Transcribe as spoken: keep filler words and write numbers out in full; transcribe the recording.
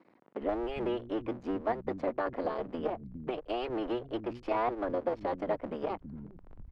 रंगें दी एक जीवंत छटा खलारदी है ते एह मिगी एक शैल मनोदशा च रखदी है।